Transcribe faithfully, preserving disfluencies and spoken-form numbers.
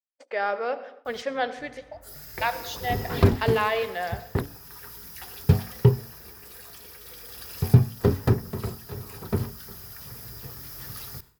Gabe und ich finde, man fühlt sich ganz schnell alleine.